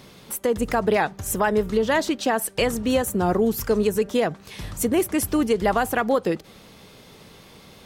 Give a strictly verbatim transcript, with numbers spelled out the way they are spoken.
декабря. С вами в ближайший час эс би эс на русском языке. В сиднейской студии для вас работают